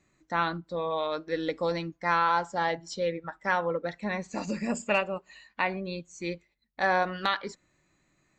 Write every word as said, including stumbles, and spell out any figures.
tanto delle cose in casa e dicevi, ma cavolo, perché non è stato castrato agli inizi? Ehm, ma